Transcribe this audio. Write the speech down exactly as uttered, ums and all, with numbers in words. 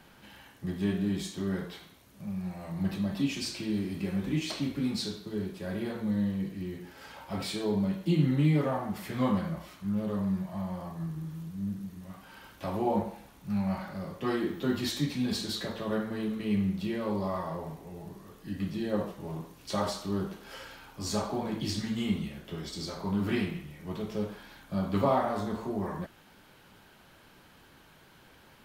где действуют математические и геометрические принципы, теоремы и аксиомы, и миром феноменов, миром того, той, той действительности, с которой мы имеем дело, и где царствуют законы изменения, то есть законы времени. Вот это два разных уровня.